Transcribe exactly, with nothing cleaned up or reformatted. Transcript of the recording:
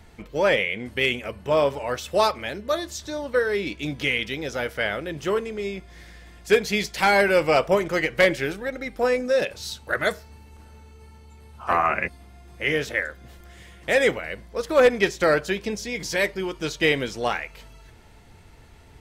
plane being above our swapmen, but it's still very engaging, as I found. And joining me, since he's tired of uh, point-and-click adventures, we're going to be playing this. Grimmeth? Hi. He is here. Anyway, let's go ahead and get started so you can see exactly what this game is like.